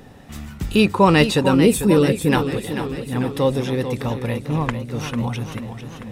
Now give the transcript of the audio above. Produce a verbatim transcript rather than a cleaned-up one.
I ko neće da misli leti napolje. Nemoj to doživjeti kao pretnju, ali duše možete.